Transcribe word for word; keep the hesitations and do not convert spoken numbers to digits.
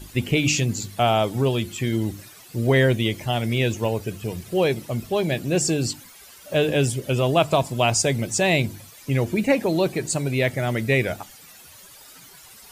indications uh, really to where the economy is relative to employ, employment. And this is, as, as I left off the last segment saying, you know, if we take a look at some of the economic data,